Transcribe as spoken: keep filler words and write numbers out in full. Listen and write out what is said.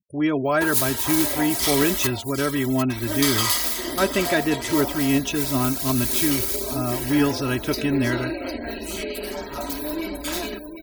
wheel wider by two, three, four inches, whatever you wanted to do. I think I did two or three inches on, on the two uh, wheels that I took in there. To,